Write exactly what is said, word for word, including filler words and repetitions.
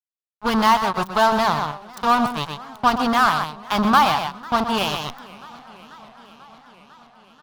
When neither was well known, Stormzy, twenty-nine, and Maya, twenty-eight.